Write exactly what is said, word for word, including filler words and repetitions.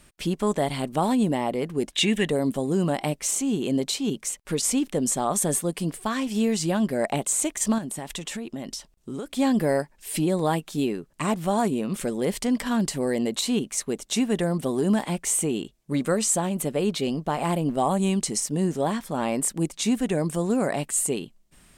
People that had volume added with Juvederm Voluma X C in the cheeks perceived themselves as looking five years younger at six months after treatment. Look younger, feel like you. Add volume for lift and contour in the cheeks with Juvederm Voluma X C. Reverse signs of aging by adding volume to smooth laugh lines with Juvederm Volure X C.